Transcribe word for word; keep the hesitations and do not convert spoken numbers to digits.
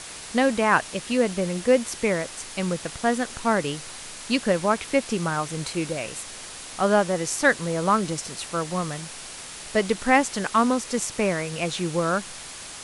No doubt, if you had been in good spirits and with a pleasant party, you could have walked fifty miles in two days, although that is certainly a long distance for a woman. But depressed and almost despairing as you were,